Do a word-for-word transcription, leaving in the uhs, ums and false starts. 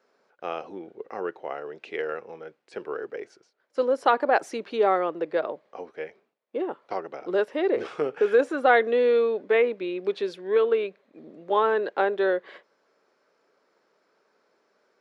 uh, who are requiring care on a temporary basis. So let's talk about C P R on the go. Okay. Yeah. Talk about it. Let's hit it. Because this is our new baby, which is really one under